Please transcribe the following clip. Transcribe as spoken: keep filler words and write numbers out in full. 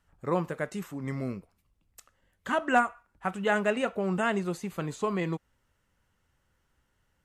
Roho Mtakatifu ni Mungu. Kabla hatujaangalia kwa undani hizo sifa, nisome